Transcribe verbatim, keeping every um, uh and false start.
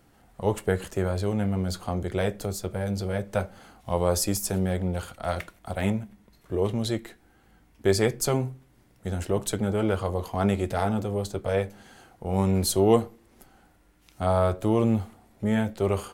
respektive also nicht, wenn man keinen Begleiter hat dabei und so weiter. Aber es ist eigentlich eine rein Blasmusikbesetzung, mit einem Schlagzeug natürlich, aber keine Gitarren oder was dabei. Und so äh, touren wir durch